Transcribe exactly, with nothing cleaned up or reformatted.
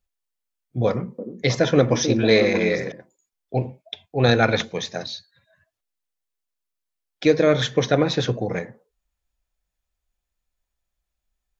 Bueno, esta es una posible, un- una de las respuestas. ¿Qué otra respuesta más se os ocurre?